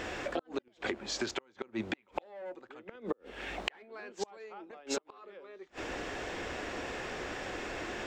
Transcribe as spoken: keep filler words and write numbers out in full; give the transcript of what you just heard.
All the newspapers. This story's going to be big all over the country. Remember, gangland sling, rips apart Atlantic.